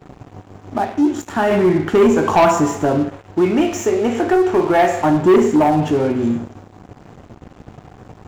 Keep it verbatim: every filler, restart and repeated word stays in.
But each time we replace a core system, we make significant progress on this long journey.